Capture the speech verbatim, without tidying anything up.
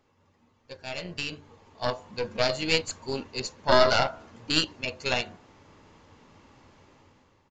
The current Dean of the Graduate School is Paula D. McLean.